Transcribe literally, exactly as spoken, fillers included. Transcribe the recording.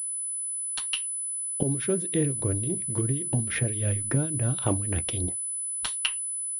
Omushozi Elgon guri omu sharo ya Uganda hamwe na Kenya.